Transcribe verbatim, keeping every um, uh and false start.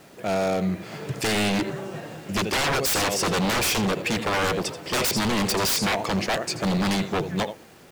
Um, the The DAO itself, so the notion that people are able to place money into a smart contract and the money will not